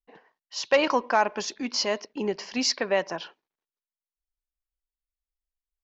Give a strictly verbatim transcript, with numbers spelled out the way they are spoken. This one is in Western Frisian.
Spegelkarpers útset yn it Fryske wetter.